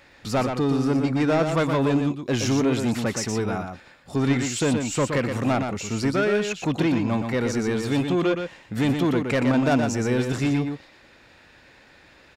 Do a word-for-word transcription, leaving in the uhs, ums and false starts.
Apesar de todas as ambiguidades, vai valendo as juras de inflexibilidade. Rodrigues dos Santos só quer governar com as suas ideias, Coutrinho não quer as ideias de Ventura, Ventura quer mandar nas ideias de Rio.